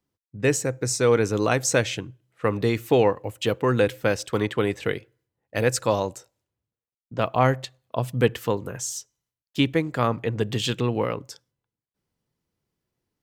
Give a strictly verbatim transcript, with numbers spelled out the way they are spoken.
This episode is a live session from day four of Jaipur LitFest twenty twenty-three, and it's called The Art of Bitfulness, Keeping Calm in the Digital World.